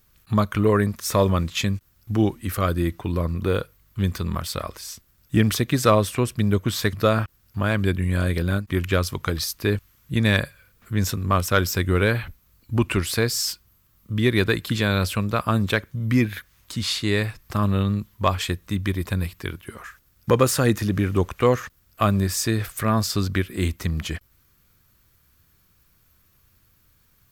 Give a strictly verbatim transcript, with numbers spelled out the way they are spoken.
McLaurin Salvan için bu ifadeyi kullandı Wynton Marsalis. yirmi sekiz Ağustos bin dokuz yüz seksen'de Miami'de dünyaya gelen bir caz vokalisti. Yine Wynton Marsalis'e göre bu tür ses bir ya da iki jenerasyonda ancak bir kişiye Tanrı'nın bahşettiği bir yetenektir diyor. Babası Haitili bir doktor, annesi Fransız bir eğitimci.